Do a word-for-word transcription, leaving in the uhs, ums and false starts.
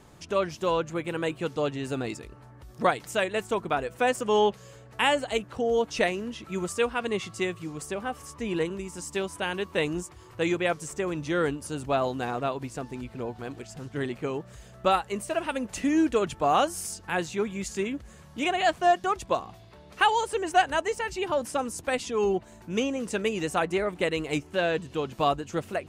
Dodge, dodge. We're going to make your dodges amazing. Right, so let's talk about it. First of all, as a core change, you will still have initiative, you will still have stealing. These are still standard things, though you'll be able to steal endurance as well now. That will be something you can augment, which sounds really cool. But instead of having two dodge bars, as you're used to, you're going to get a third dodge bar. How awesome is that? Now, this actually holds some special meaning to me, this idea of getting a third dodge bar that's reflective